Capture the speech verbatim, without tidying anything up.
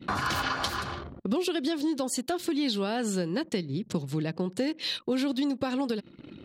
Bonjour et bienvenue dans cette info liégeoise. Nathalie pour vous la conter. Aujourd'hui nous parlons de la...